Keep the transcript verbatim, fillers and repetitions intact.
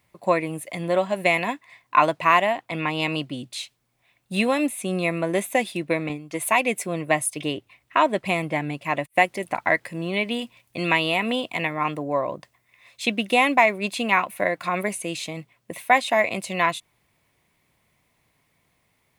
recordings in Little Havana, Allapattah, and Miami Beach. U M senior Melissa Huberman decided to investigate how the pandemic had affected the art community in Miami and around the world. She began by reaching out for a conversation with Fresh Art International.